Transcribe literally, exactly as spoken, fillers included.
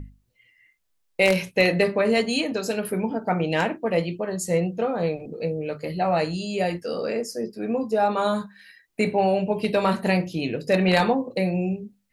Este, después de allí, entonces nos fuimos a caminar por allí, por el centro, en, en lo que es la bahía y todo eso, y estuvimos ya más, tipo, un poquito más tranquilos. Terminamos en